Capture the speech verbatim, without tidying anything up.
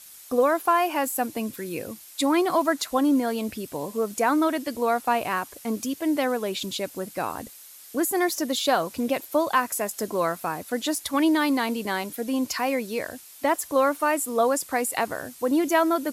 Glorify has something for you. Join over twenty million people who have downloaded the Glorify app and deepened their relationship with God. Listeners to the show can get full access to Glorify for just twenty-nine ninety-nine for the entire year. That's Glorify's lowest price ever when you download the